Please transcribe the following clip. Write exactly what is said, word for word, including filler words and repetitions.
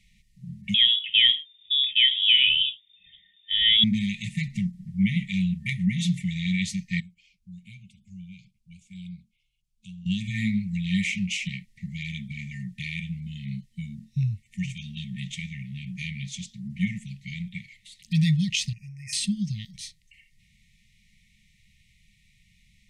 And uh, I think the ma- uh, big reason for that is that they were able to grow up within a loving relationship provided by their dad and mom, who hmm. first of all loved each other and loved them. And it's just a beautiful context. And they watched that and they saw that.